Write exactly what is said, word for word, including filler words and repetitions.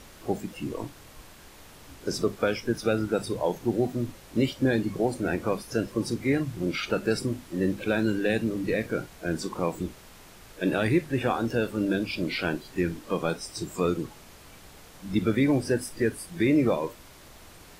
profitieren. Es wird beispielsweise dazu aufgerufen, nicht mehr in die großen Einkaufszentren zu gehen und stattdessen in den kleinen Läden um die Ecke einzukaufen. Ein erheblicher Anteil von Menschen scheint dem bereits zu folgen. Die Bewegung setzt jetzt weniger auf